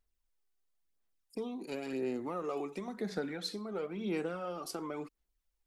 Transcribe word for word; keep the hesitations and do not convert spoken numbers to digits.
Sí, eh, bueno, la última que salió sí me la vi, era, o sea, me